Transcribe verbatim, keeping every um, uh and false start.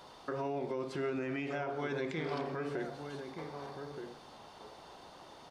home, go through, and they meet halfway. They came out perfect.